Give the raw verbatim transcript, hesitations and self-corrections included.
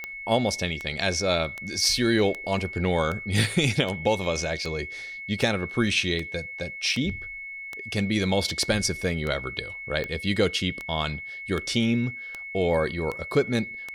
almost anything. As a serial entrepreneur, you know, both of us actually, you kind of appreciate that that cheap can be the most expensive thing you ever do, right? If you go cheap on your team or your equipment